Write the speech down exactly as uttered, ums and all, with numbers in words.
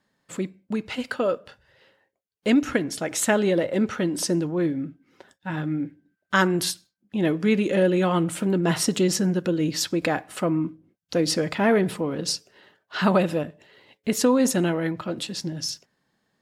If we, we pick up imprints, like cellular imprints in the womb, um, and, you know, really early on from the messages and the beliefs we get from those who are caring for us. However, it's always in our own consciousness.